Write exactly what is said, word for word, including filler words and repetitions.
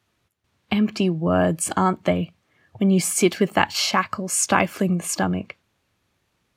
Empty words, aren't they, when you sit with that shackle stifling the stomach?